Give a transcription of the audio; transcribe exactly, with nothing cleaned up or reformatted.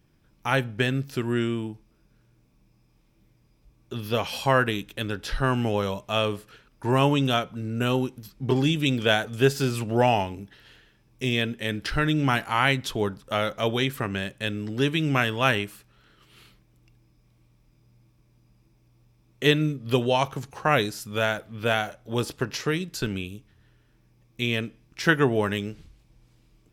I've been through the heartache and the turmoil of growing up, know, believing that this is wrong, and and turning my eye toward uh, away from it and living my life in the walk of Christ that that was portrayed to me. And trigger warning,